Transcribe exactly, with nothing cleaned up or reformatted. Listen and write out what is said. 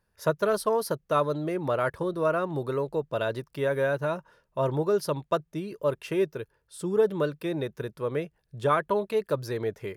सत्रह सौ सत्तावन में मराठों द्वारा मुगलों को पराजित किया गया था और मुगल संपत्ति और क्षेत्र सूरजमल के नेतृत्व में जाटों के कब्जे में थे।